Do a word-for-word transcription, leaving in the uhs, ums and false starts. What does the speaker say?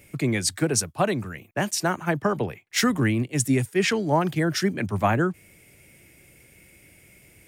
looking as good as a putting green. That's not hyperbole. TruGreen is the official lawn care treatment provider